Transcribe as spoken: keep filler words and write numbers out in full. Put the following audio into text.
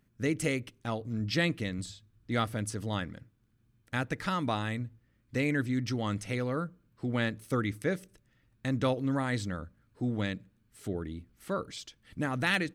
They take Elgton Jenkins, the offensive lineman. At the Combine, they interviewed Juwan Taylor, who went thirty-fifth, and Dalton Risner, who went forty-first. Now, that is